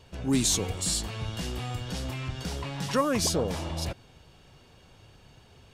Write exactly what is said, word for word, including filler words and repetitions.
resource. Dry soils